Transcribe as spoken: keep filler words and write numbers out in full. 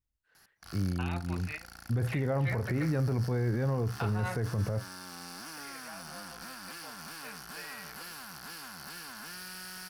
Y Ah, pues sí. ves que Fí- llegaron por ti, Fíjate que ya no te lo puede, ya no lo terminaste de Ajá, contar. sí, llegaron por mí, pues, este,